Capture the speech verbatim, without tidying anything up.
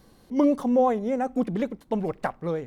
มึงขโมยอย่างนี้นะกูจะไปเรียกตำรวจจับเลย